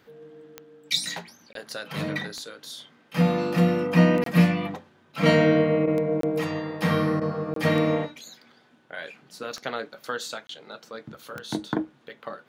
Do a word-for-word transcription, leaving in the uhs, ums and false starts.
It's at the end of this, so it's... Alright, so that's kind of like the first section. That's like the first big part.